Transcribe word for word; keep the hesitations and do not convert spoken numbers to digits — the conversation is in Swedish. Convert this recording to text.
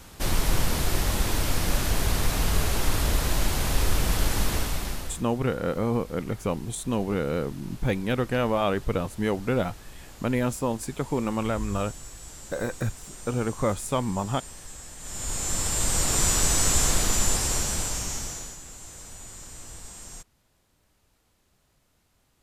snor, äh, liksom, snor äh, pengar, då kan jag vara arg på den som gjorde det. Men i en sån situation när man lämnar ett religiöst sammanhang,